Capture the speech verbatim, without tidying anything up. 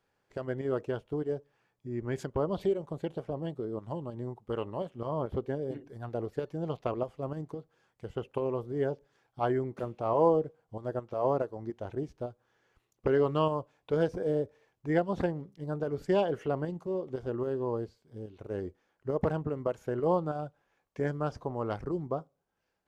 que han venido aquí a Asturias y me dicen, ¿podemos ir a un concierto flamenco? Y digo, no, no hay ningún, pero no es, no, eso tiene, en Andalucía tiene los tablaos flamencos, que eso es todos los días, hay un cantaor o una cantaora con un guitarrista, pero digo, no, entonces, eh, digamos, en, en Andalucía el flamenco, desde luego, es el rey. Luego, por ejemplo, en Barcelona tienes más como la rumba,